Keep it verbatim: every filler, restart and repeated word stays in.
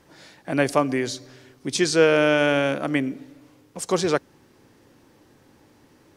And I found this, which is, uh, I mean, of course, it's a